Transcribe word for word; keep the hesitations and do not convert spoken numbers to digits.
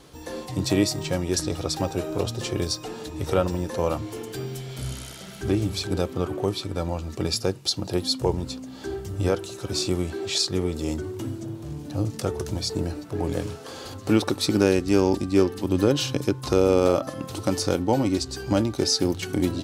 интереснее, чем если их рассматривать просто через экран монитора. Да и всегда под рукой, всегда можно полистать, посмотреть, вспомнить яркий, красивый и счастливый день. Вот так вот мы с ними погуляли. Плюс, как всегда, я делал и делать буду дальше. Это в конце альбома есть маленькая ссылочка в виде